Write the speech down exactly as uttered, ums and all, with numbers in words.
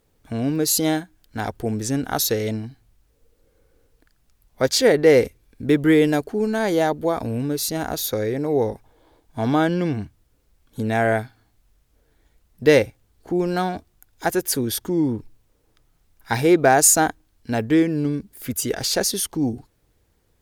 nwomasua na apɔwmudzen asɔe no. Ɔkyerɛ dɛ bebree na kuw no ayɛ aboa nwomasua asɔe no wɔ ɔman no mu nyinara. Dɛ kuw no atetew skuul ahaebaasa na dunum fiti ahyɛse skuul